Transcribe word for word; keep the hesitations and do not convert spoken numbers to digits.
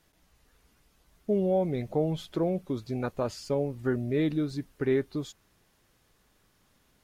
Um homem com uns troncos de natação vermelhos e pretos